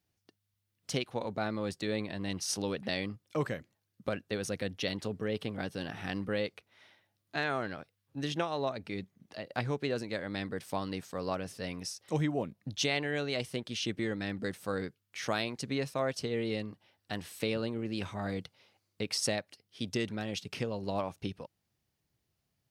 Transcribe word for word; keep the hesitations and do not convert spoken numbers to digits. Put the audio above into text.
take what Obama was doing and then slow it down. Okay. But it was like a gentle braking rather than a handbrake. I don't know. There's not a lot of good. I, I hope he doesn't get remembered fondly for a lot of things. Oh, he won't. Generally, I think he should be remembered for trying to be authoritarian and failing really hard, except he did manage to kill a lot of people.